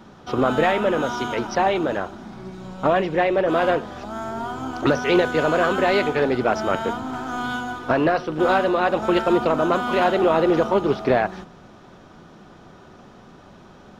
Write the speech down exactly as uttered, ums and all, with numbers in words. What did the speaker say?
فرمان برای منە مەسیحی چای منە ئەوانیش برای منە مادان مەسیحینە پێغەمبەر هەم برای یەکن کە دەمێتی باسمان کرد الناس ابن آدم وآدم خلق من تراب ئەمە کوڕی ئادەمین و ئادەمیش لە خۆ دروست کرایە